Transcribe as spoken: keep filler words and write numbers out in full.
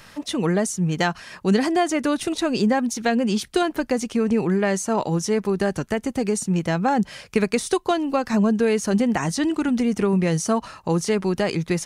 충청 올랐습니다. 오늘 한낮에도 충청 이남 지방은 이십 도 안팎까지 기온이 올라서 어제보다 더 따뜻하겠습니다만 그밖에 수도권과 강원도에서는 낮은 구름들이 들어오면서 어제보다 일 도에서